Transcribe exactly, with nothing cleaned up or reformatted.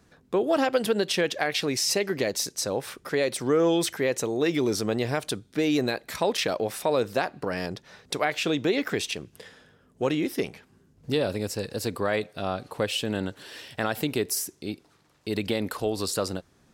But what happens when the church actually segregates itself, creates rules, creates a legalism, and you have to be in that culture or follow that brand to actually be a Christian? What do you think? Yeah, I think that's a that's a great uh, question, and and I think it's it, it again calls us, doesn't it,